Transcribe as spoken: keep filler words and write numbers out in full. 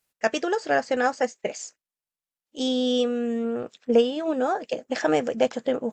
capítulos relacionados a estrés. Y mm, leí uno, que déjame, de hecho estoy